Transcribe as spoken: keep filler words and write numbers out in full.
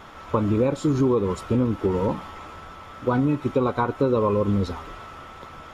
Quan diversos jugadors tenen color, guanya qui té la carta de valor més alt.